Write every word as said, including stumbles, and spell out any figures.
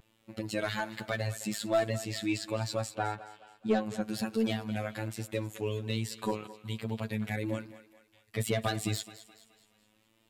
pencerahan kepada siswa dan siswi sekolah swasta yang satu-satunya menerapkan sistem full day school di Kabupaten Karimun. Kesiapan siswa